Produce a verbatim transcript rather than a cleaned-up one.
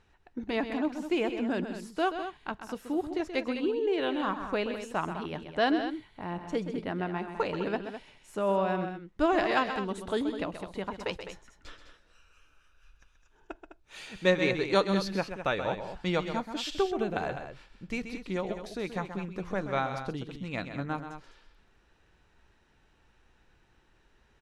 Men jag kan också se ett mönster att så fort jag ska gå in i den här självsamheten, eh, tiden med mig själv, så eh, börjar jag alltid med att stryka och sortera tvätt. Men vet du, jag, nu skrattar jag, men jag kan förstå det där. Det tycker jag också är kanske inte själva strykningen, men att